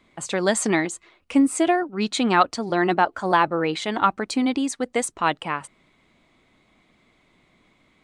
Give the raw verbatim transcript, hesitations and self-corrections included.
Listeners, consider reaching out to learn about collaboration opportunities with this podcast.